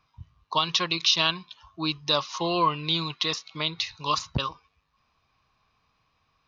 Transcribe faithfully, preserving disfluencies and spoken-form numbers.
Contradiction with the four New Testament Gospels.